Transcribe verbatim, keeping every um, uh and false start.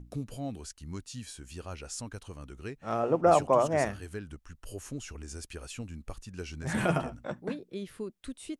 comprendre ce qui motive ce virage à cent quatre-vingts degrés, à, lúc đó et surtout ce que ça révèle de plus profond sur les aspirations d'une partie de la jeunesse américaine. Oui, et il faut tout de suite